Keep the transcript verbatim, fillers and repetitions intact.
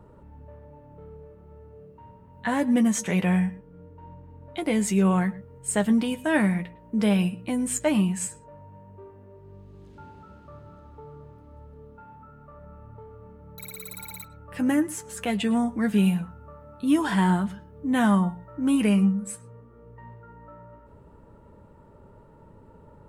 Administrator. It is your seventy-third day in space. Commence schedule review. You have no meetings.